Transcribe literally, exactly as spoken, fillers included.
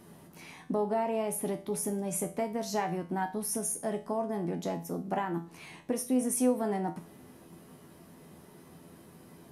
България е сред осемнайсетте държави от НАТО с рекорден бюджет за отбрана. Предстои засилване на